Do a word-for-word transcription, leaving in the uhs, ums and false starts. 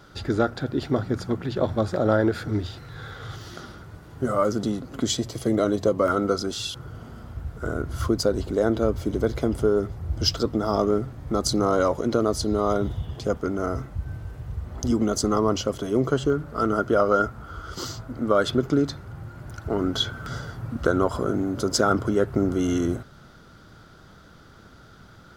gesagt hat, ich mache jetzt wirklich auch was alleine für mich. Ja, also die Geschichte fängt eigentlich dabei an, dass ich äh, frühzeitig gelernt habe, viele Wettkämpfe bestritten habe, national, auch international. Ich habe in der Jugendnationalmannschaft der Jungköche eineinhalb Jahre war ich Mitglied und dennoch in sozialen Projekten wie